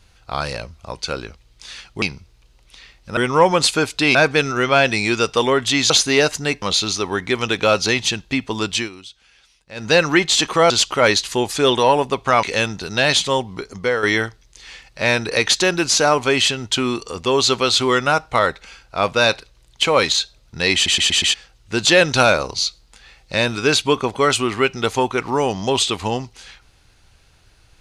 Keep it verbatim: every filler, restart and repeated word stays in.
I am, I'll tell you. We're And in Romans fifteen, I've been reminding you that the Lord Jesus, the ethnic promises that were given to God's ancient people, the Jews, and then reached across Jesus Christ, fulfilled all of the promise and national barrier, and extended salvation to those of us who are not part of that choice nation, the Gentiles. And this book, of course, was written to folk at Rome, most of whom